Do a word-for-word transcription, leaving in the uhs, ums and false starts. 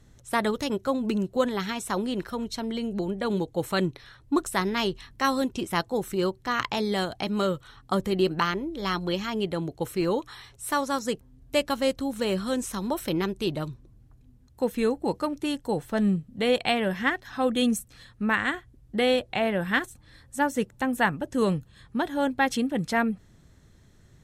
Giá đấu thành công bình quân là hai mươi sáu nghìn không trăm lẻ bốn đồng một cổ phần. Mức giá này cao hơn thị giá cổ phiếu ca lờ em ở thời điểm bán là mười hai nghìn đồng một cổ phiếu. Sau giao dịch, tê ca vê thu về hơn sáu mươi mốt phẩy năm tỷ đồng. Cổ phiếu của công ty cổ phần đê rờ hát Holdings, mã đê rờ hát, giao dịch tăng giảm bất thường, mất hơn ba mươi chín phần trăm.